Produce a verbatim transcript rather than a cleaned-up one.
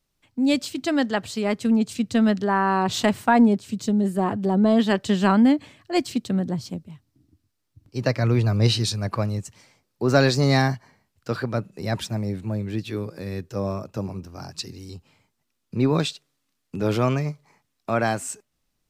Nie ćwiczymy dla przyjaciół, nie ćwiczymy dla szefa, nie ćwiczymy za, dla męża czy żony, ale ćwiczymy dla siebie. I taka luźna myśl jeszcze na koniec. Uzależnienia to chyba, ja przynajmniej w moim życiu to, to mam dwa, czyli miłość do żony oraz